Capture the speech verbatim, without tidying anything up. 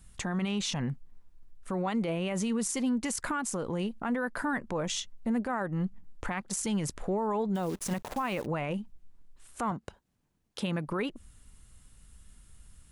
termination. For one day, as he was sitting disconsolately under a currant bush in the garden, practicing his poor old notes in a quiet way, thump, came a great